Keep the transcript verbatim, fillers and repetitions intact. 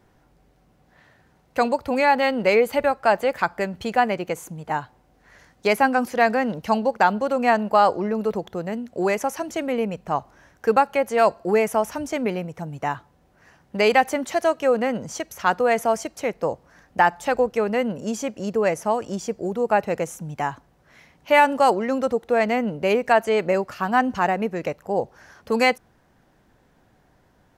경북 동해안은 내일 새벽까지 가끔 비가 내리겠습니다. 예상 강수량은 경북 남부 동해안과 울릉도 독도는 오에서 삼십 밀리미터, 그 밖의 지역 오에서 삼십 밀리미터입니다. 내일 아침 최저 기온은 십사 도에서 십칠 도, 낮 최고 기온은 이십이 도에서 이십오 도가 되겠습니다. 해안과 울릉도 독도에는 내일까지 매우 강한 바람이 불겠고 동해